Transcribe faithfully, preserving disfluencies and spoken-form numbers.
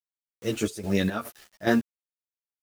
interestingly enough. And